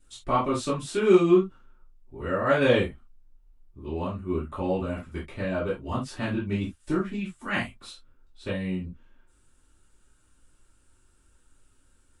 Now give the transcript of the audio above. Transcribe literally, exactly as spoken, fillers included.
Papa, some sous." "Where are they?" The one who had called after the cab at once handed me thirty francs, saying